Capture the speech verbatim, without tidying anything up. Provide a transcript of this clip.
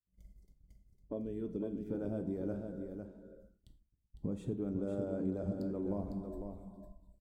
ومن يضلل فلا هادي له وأشهد أن لا إله إلا الله